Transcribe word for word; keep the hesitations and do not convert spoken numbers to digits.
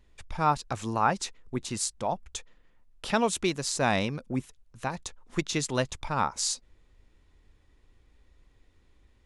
part of light which is stopped cannot be the same with that which is let pass.